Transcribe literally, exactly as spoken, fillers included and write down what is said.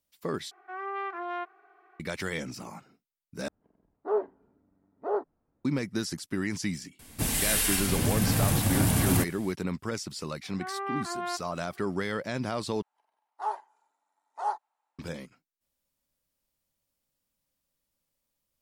First, you got your hands on. Then, we make this experience easy. Gaspers is a one-stop spirits curator with an impressive selection of exclusive, sought-after, rare, and household champagne.